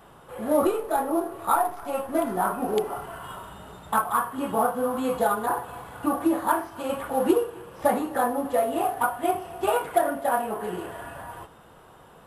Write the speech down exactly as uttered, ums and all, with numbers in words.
वही कानून हर स्टेट में लागू होगा। अब आपके लिए बहुत जरूरी है जानना, क्योंकि हर स्टेट को भी सही कानून चाहिए अपने स्टेट कर्मचारियों के लिए।